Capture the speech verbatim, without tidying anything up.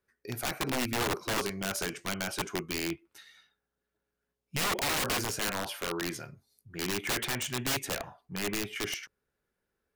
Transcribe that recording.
if I could leave you with a closing message, my message would be, you are a business analyst for a reason. Maybe it's your attention to detail. Maybe it's your